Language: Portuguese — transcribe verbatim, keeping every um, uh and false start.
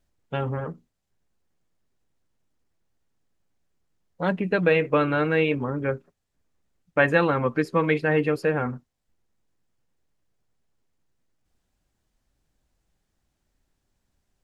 Aham. Aqui também, banana e manga. Faz é lama, principalmente na região serrana.